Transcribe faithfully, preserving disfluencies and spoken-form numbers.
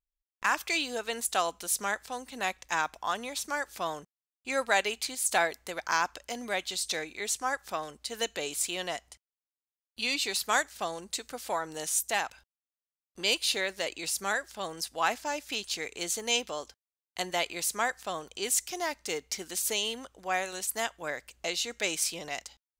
After you have installed the Smartphone Connect app on your smartphone, you are ready to start the app and register your smartphone to the base unit. Use your smartphone to perform this step. Make sure that your smartphone's Wi-Fi feature is enabled and that your smartphone is connected to the same wireless network as your base unit.